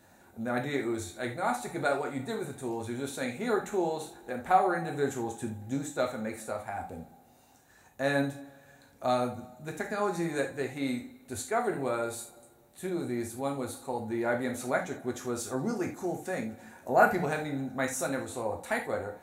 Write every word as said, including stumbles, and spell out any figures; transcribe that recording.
And the idea, it was agnostic about what you did with the tools. It was just saying, here are tools that empower individuals to do stuff and make stuff happen. And uh, the technology that, that he discovered was two of these. One was called the I B M Selectric, which was a really cool thing. A lot of people haven't even, my son never saw a typewriter,